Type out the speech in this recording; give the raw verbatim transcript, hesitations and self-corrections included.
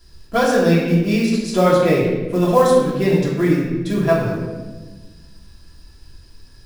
Presently he eased Star's gait, for the horse was beginning to breathe too heavily.